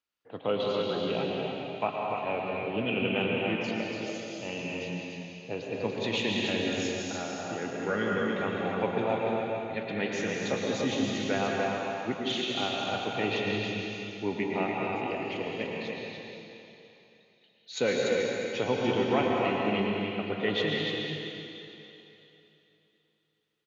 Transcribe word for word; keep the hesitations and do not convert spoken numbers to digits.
Proposals every year, but have a limited amount of booth space. And as the competition has uh, you know, grown and become more popular, we have to make some tough decisions about which uh, applications will be part of the actual event. So, to help you to write a winning application,